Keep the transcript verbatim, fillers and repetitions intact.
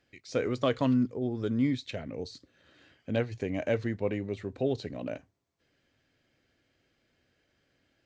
So it was like on all the news channels and everything. Everybody was reporting on it.